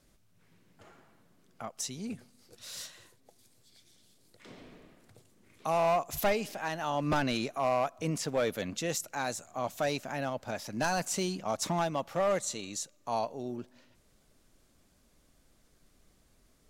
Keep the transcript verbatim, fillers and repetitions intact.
Up to you. Our faith and our money are interwoven, just as our faith and our personality, our time, our priorities are all